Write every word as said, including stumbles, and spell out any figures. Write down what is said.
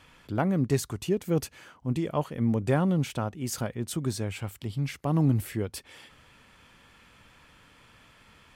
langem diskutiert wird und die auch im modernen Staat Israel zu gesellschaftlichen Spannungen führt.